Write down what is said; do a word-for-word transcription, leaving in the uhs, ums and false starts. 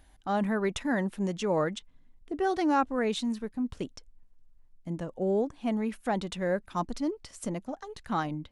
On her return from the George, the building operations were complete, and the old Henry fronted her, competent, cynical, and kind.